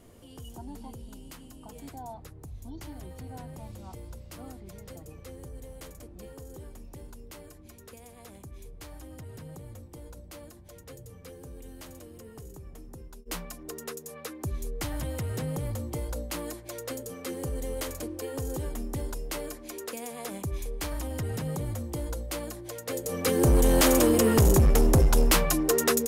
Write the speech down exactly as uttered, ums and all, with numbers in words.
この先、国道にじゅういちごうせんを通るルートです。